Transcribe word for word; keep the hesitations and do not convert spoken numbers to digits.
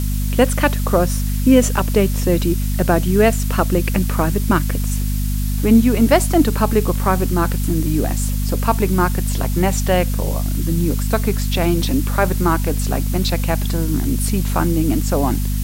Let's cut across. Here's update thirty about U S public and private markets. When you invest into public or private markets in the U S, so public markets like NASDAQ or the New York Stock Exchange and private markets like venture capital and seed funding and so on,